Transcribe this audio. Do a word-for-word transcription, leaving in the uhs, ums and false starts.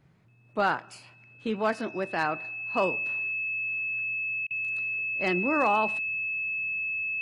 But he wasn't without hope. And we're all